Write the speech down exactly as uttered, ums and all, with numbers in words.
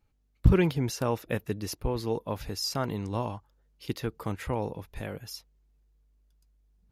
Putting himself at the disposal of his son-in-law, he took control of Paris.